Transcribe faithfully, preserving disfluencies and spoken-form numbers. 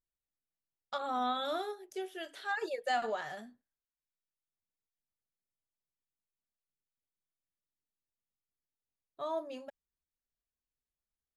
啊，就是他也在玩。哦，明白。